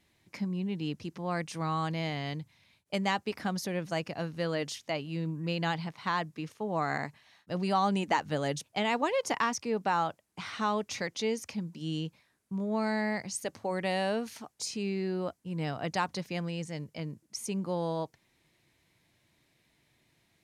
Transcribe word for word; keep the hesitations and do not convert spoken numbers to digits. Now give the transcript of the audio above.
community. People are drawn in, and that becomes sort of like a village that you may not have had before. And we all need that village. And I wanted to ask you about how churches can be more supportive to, you know, adoptive families and, and single